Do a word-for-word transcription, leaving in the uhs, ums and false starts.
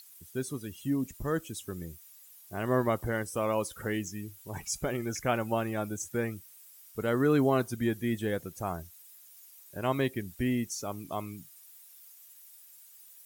This was a huge purchase for me. And I remember my parents thought I was crazy, like spending this kind of money on this thing. But I really wanted to be a D J at the time. And I'm making beats. I'm I'm